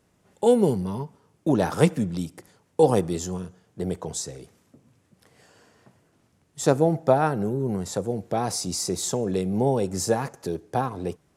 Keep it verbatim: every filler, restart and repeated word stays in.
au moment où la République aurait besoin de mes conseils. Nous ne savons pas, nous, nous ne savons pas si ce sont les mots exacts par lesquels